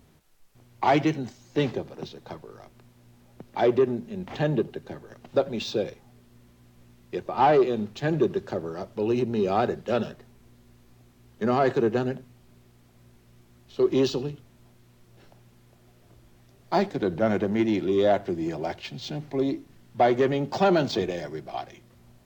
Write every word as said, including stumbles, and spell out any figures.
I didn't think of it as a cover-up. I didn't intend it to cover up. Let me say, if I intended to cover up, believe me, I'd have done it. You know how I could have done it? So easily? I could have done it immediately after the election simply by giving clemency to everybody.